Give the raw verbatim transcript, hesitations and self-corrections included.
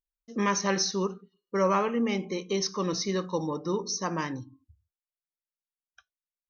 más al sur probablemente es conocido como Du Samani.